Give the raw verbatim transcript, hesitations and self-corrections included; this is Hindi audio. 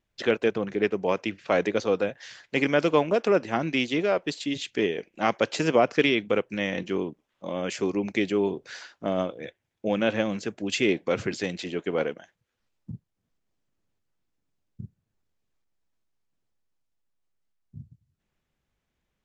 करते हैं तो उनके लिए तो बहुत ही फायदे का सौदा है। लेकिन मैं तो कहूंगा थोड़ा ध्यान दीजिएगा आप इस चीज पे। आप अच्छे से बात करिए एक बार अपने जो शोरूम के जो ओनर है उनसे पूछिए एक बार फिर से इन चीजों के बारे में।